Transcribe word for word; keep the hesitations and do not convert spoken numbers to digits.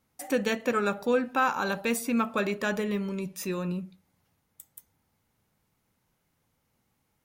dettero la colpa alla pessima qualità delle munizioni.